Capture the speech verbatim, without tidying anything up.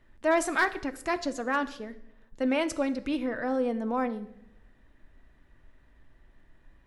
There are some architect sketches around here. The man's going to be here early in the morning.